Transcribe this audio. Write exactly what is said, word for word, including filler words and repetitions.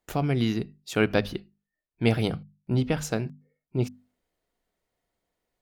formalisé sur le papier. Mais rien, ni personne,